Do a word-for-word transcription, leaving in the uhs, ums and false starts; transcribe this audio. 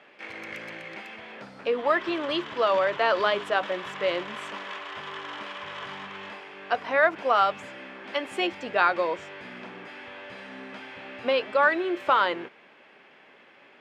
A working leaf blower that lights up and spins, a pair of gloves, and safety goggles. Make gardening fun